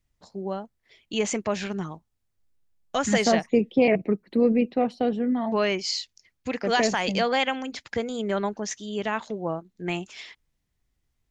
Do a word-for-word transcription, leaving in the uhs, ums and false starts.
rua, ia sempre ao jornal. Ou Mas seja, sabes o que é que é? Porque tu habituaste ao jornal. pois, porque É lá está, péssimo. ele era muito pequenino, eu não conseguia ir à rua, né?